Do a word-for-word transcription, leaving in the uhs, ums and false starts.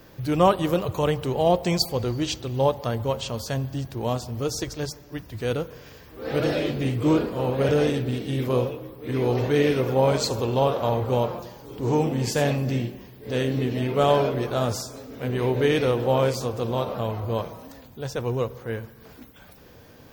Do not even according to all things for the which the Lord thy God shall send thee to us. In verse six, let's read together. Whether it be good or whether it be evil, we will obey the voice of the Lord our God, to whom we send thee, that it may be well with us when we obey the voice of the Lord our God. Let's have a word of prayer.